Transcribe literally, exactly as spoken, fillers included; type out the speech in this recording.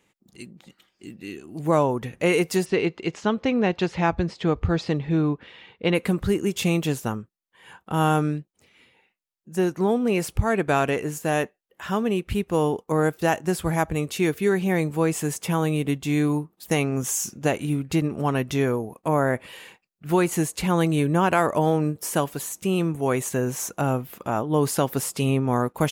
road. It just it it's something that just happens to a person who, and it completely changes them. Um, the loneliest part about it is that how many people, or if that this were happening to you, if you were hearing voices telling you to do things that you didn't want to do, or voices telling you, not our own self-esteem voices of uh, low self-esteem or question